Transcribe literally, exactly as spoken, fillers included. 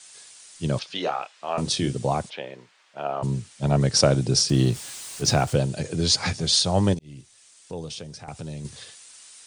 you know, fiat onto the blockchain. Um, and I'm excited to see this happen. There's, there's so many bullish things happening.